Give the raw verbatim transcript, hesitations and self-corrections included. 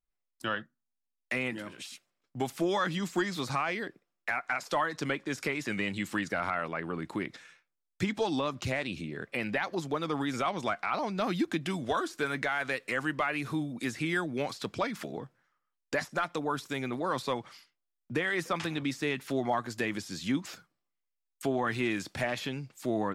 All right. And yeah. before Hugh Freeze was hired, I, I started to make this case, and then Hugh Freeze got hired like really quick. People love Caddy here, and that was one of the reasons I was like, I don't know, you could do worse than a guy that everybody who is here wants to play for. That's not the worst thing in the world. So there is something to be said for Marcus Davis's youth, for his passion for